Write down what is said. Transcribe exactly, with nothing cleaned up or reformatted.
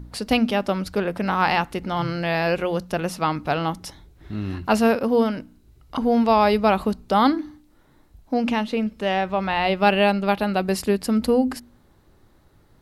Så tänker jag att de skulle kunna ha ätit någon rot eller svamp eller något. Mm. Alltså hon, hon var ju bara sjutton. Hon kanske inte var med i varenda, vartenda beslut som togs.